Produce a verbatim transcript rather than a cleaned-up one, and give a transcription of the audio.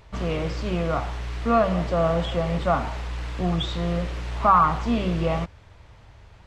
铁细软，润则旋转。五十，法纪严。